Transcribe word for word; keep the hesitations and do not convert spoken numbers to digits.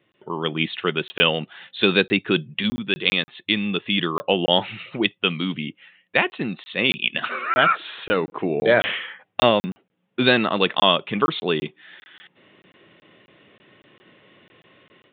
were released for this film so that they could do the dance in the theater along with the movie. That's insane. That's so cool. Yeah. Um, then, uh, like, uh, conversely,